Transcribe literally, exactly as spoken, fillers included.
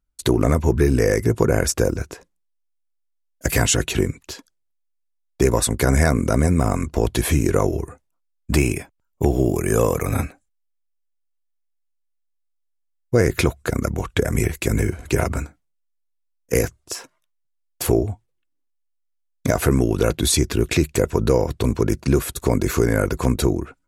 Stolarna på blir lägre på det här stället. Jag kanske har krympt. Det är vad som kan hända med en man på åttiofyra år. Det och hår i öronen. Vad är klockan där borta i Amerika nu, grabben? Ett. Två. Jag förmodar att du sitter och klickar på datorn på ditt luftkonditionerade kontor